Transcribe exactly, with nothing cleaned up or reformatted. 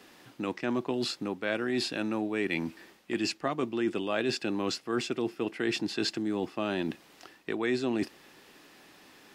No chemicals, no batteries, and no weighting. It is probably the lightest and most versatile filtration system you will find. It weighs only